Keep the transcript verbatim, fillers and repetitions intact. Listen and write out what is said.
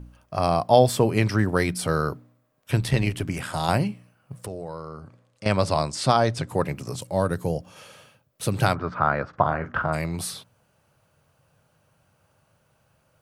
Uh, also, injury rates are continue to be high for Amazon sites, according to this article, sometimes as high as five times.